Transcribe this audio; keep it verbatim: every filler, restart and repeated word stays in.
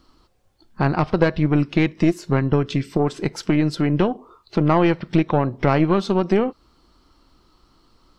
And after that you will get this Windows GeForce Experience window. So now you have to click on drivers over there.